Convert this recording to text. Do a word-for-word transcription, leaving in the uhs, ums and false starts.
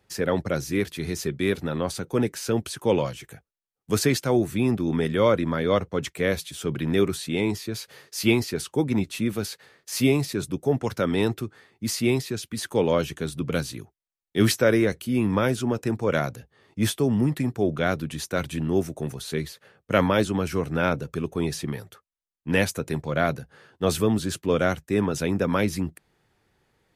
Será um prazer te receber na nossa Conexão Psicológica. Você está ouvindo o melhor e maior podcast sobre neurociências, ciências cognitivas, ciências do comportamento e ciências psicológicas do Brasil. Eu estarei aqui em mais uma temporada e estou muito empolgado de estar de novo com vocês para mais uma jornada pelo conhecimento. Nesta temporada, nós vamos explorar temas ainda mais incríveis